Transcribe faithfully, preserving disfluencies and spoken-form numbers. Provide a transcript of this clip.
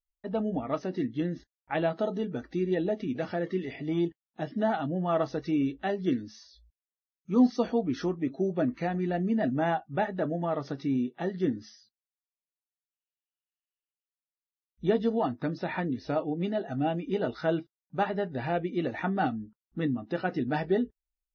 عدم ممارسة الجنس على طرد البكتيريا التي دخلت الإحليل أثناء ممارسة الجنس. ينصح بشرب كوبا كاملا من الماء بعد ممارسة الجنس. يجب أن تمسح النساء من الأمام إلى الخلف بعد الذهاب إلى الحمام من منطقة المهبل